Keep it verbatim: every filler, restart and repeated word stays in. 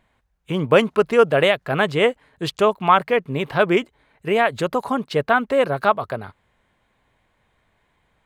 ᱤᱧ ᱵᱟᱹᱧ ᱯᱟᱹᱛᱭᱟᱹᱣ ᱫᱟᱲᱮᱭᱟᱜ ᱠᱟᱱᱟ ᱡᱮ ᱥᱴᱚᱠ ᱢᱟᱨᱠᱮᱴ ᱱᱤᱛ ᱦᱟᱹᱵᱤᱡ ᱨᱮᱭᱟᱜ ᱡᱚᱛᱚ ᱠᱷᱚᱱ ᱪᱮᱛᱟᱱ ᱛᱮ ᱨᱟᱠᱟᱵ ᱟᱠᱟᱱᱟ !